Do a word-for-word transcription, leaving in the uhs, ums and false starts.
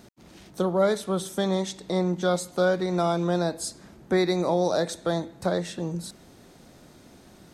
The race was finished in just thirty-nine minutes, beating all expectations.